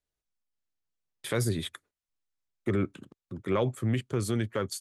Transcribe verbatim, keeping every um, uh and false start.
Ich weiß nicht, ich gl glaube, für mich persönlich bleibt es